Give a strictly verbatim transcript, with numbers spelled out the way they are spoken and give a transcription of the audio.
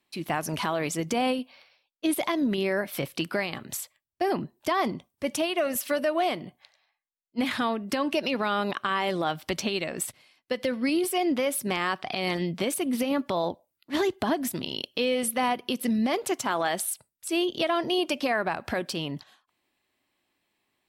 two thousand calories a day is a mere fifty grams. Boom, done. Potatoes for the win. Now, don't get me wrong, I love potatoes, but the reason this math and this example really bugs me is that it's meant to tell us, see, you don't need to care about protein.